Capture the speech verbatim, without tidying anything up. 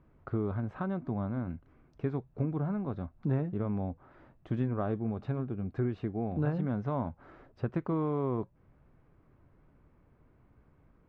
그 한 사 년 동안은 계속 공부를 하는 거죠. 네. 이런 뭐 주진우 라이브 뭐 채널도 좀 들으시고 네. 하시면서 재테크